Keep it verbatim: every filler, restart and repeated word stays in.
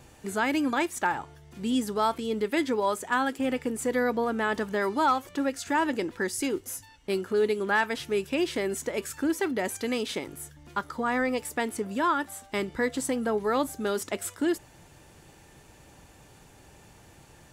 Exciting lifestyle. These wealthy individuals allocate a considerable amount of their wealth to extravagant pursuits, including lavish vacations to exclusive destinations, acquiring expensive yachts, and purchasing the world's most exclusive